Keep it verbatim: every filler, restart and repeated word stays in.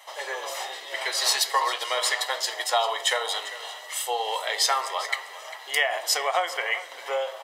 It is. Because this is probably the most expensive guitar we've chosen for a Sounds Like. Yeah, so we're hoping that